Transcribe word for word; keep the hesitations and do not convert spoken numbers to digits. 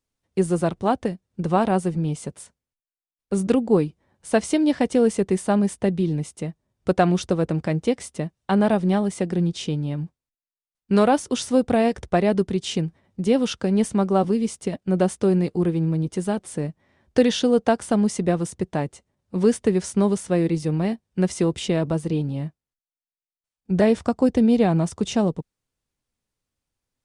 Из-за зарплаты два раза в месяц. С другой, совсем не хотелось этой самой стабильности, потому что в этом контексте она равнялась ограничениям. Но раз уж свой проект по ряду причин девушка не смогла вывести на достойный уровень монетизации, то решила так саму себя воспитать, выставив снова свое резюме на всеобщее обозрение. Да и в какой-то мере она скучала по